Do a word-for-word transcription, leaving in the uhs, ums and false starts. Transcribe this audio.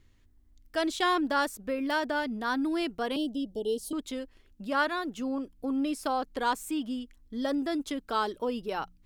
घनश्याम दास बिड़ला दा नानुएं ब'रें दी बरेसू च ञारां जून उन्नी सौ त्रासी गी लंदन च काल होई गेआ।